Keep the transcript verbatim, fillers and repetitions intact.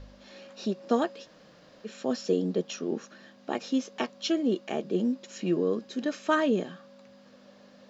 He thought before saying the truth, but he's actually adding fuel to the fire.